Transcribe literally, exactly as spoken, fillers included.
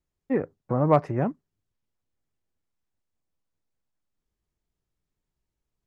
إيه كمان أربع أيام؟